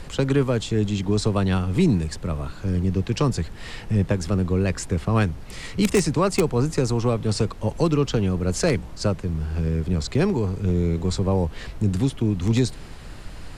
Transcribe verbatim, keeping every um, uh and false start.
przegrywać dziś głosowania w innych sprawach nie dotyczących tzw. Lex T V N. I w tej sytuacji opozycja złożyła wniosek o odroczenie obrad Sejmu. Za tym wnioskiem głosowało dwieście dwadzieścia